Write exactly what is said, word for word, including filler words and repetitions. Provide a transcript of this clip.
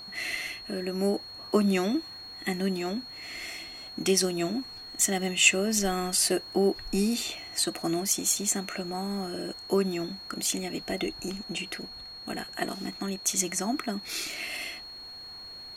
Euh, le mot oignon, un oignon, des oignons, c'est la même chose, hein. Ce O I se prononce ici simplement euh, oignon, comme s'il n'y avait pas de I du tout. Voilà, alors maintenant les petits exemples.